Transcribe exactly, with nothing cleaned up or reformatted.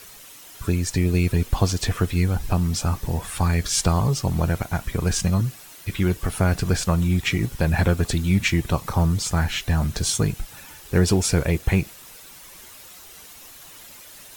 Please do leave a positive review, a thumbs up or five stars on whatever app you're listening on. If you would prefer to listen on YouTube, then head over to youtube.com slash down to sleep. There is also a pa-